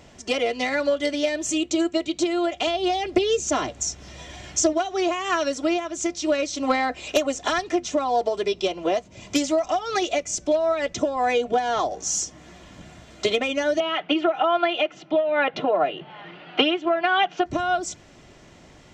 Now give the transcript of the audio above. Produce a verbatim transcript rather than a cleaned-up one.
Let's get in there and we'll do the M C two fifty-two and A and B sites. So what we have is we have a situation where it was uncontrollable to begin with. These were only exploratory wells. Did anybody know that? These were only exploratory. These were not supposed